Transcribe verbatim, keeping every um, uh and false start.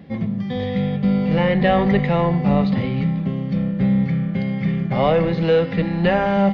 lying down the compost heap. I was looking up